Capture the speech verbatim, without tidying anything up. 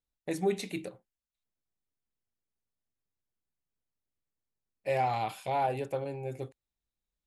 Es muy chiquito. Eh, ajá, yo también es lo que...